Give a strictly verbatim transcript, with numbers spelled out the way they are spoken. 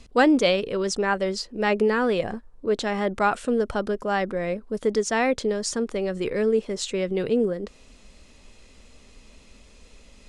One day it was Mather's Magnalia, which I had brought from the public library with a desire to know something of the early history of New England.